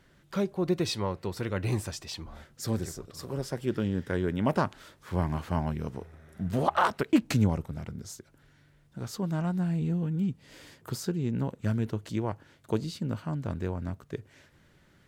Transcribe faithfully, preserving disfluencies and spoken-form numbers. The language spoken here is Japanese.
回こう出てしまうとそれが連鎖してしまう。そうです。そこから先ほど言ったようにまた不安が不安を呼ぶ、ブワーッと一気に悪くなるんですよ。だからそうならないように薬のやめ時はご自身の判断ではなくて